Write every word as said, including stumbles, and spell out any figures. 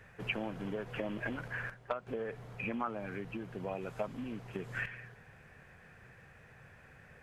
Chong in their cam and that the Himalayan reduced the wall at me.